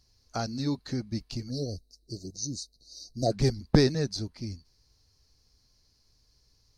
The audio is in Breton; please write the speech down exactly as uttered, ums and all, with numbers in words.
Anezho ket bet kemeret, evet just. Na gempennet zo ken.